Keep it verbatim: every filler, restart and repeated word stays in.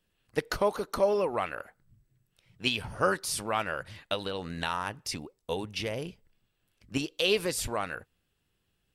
the Coca-Cola runner, the Hertz runner, a little nod to O J, the Avis runner,